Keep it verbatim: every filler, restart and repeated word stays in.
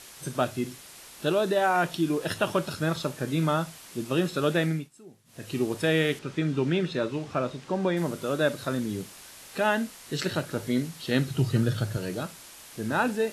קצת בעתיד, אתה לא יודע כאילו איך אתה יכול לתכנן עכשיו קדימה לדברים שאתה לא יודע אם הם יצאו. אתה כאילו רוצה קלפים דומים שיעזרו לך לעשות קומבואים, אבל אתה לא יודע בכלל אם יהיו. כאן יש לך קלפים שהם פתוחים לך כרגע, ומעל זה